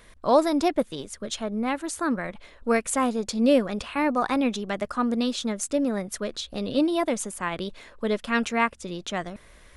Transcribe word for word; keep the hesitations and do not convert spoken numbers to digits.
Old antipathies, which had never slumbered, were excited to new and terrible energy by the combination of stimulants which, in any other society, would have counteracted each other.